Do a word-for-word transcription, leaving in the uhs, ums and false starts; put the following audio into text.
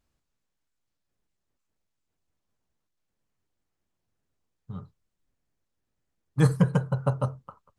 うん。で